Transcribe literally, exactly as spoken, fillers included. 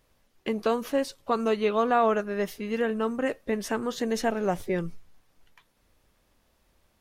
Entonces, cuando llegó la hora de decidir el nombre, pensamos en esa relación.